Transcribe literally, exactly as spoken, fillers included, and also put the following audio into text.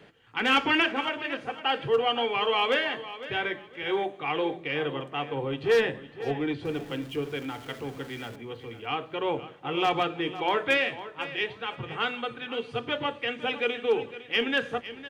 અને આપણને ખબર છે કે સત્તા છોડવાનો વારો આવે ત્યારે કેવો કાળો કેર વર્તાતો હોય છે. ઓગણીસો ને પંચોતેર ના કટોકટીના દિવસો યાદ કરો. અલ્હાબાદની કોર્ટે આ દેશના પ્રધાનમંત્રીનું સભ્યપદ કેન્સલ કર્યું હતું. એમને